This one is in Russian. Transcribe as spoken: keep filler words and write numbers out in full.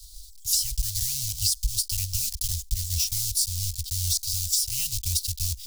все программы из просто редакторов превращаются, ну, как я уже сказал, в среду, то есть это